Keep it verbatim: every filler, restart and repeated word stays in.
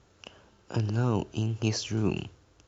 Alone in his room